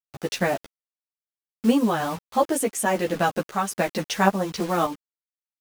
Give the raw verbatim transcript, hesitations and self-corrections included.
the trip. Meanwhile, Hope is excited about the prospect of traveling to Rome.